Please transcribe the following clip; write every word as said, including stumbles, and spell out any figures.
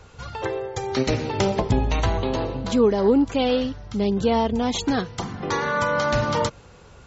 جوړونکی ننګیار ناشنا